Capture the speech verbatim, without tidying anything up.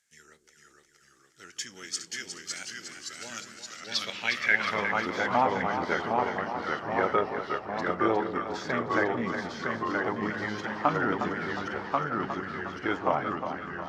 There are two ways to deal with that. One is for high-tech phones with their modeling. The other is to build with the same techniques that we used hundreds of years, hundreds of years, just by